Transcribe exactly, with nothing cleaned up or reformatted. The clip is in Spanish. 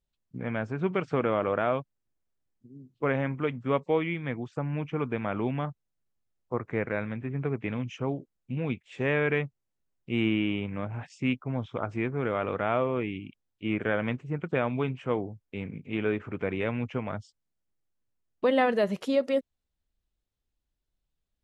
Me hace súper sobrevalorado. Por ejemplo, yo apoyo y me gustan mucho los de Maluma porque realmente siento que tiene un show muy chévere y no es así como so- así de sobrevalorado y, y realmente siento que da un buen show y, y lo disfrutaría mucho más. Pues la verdad es que yo pienso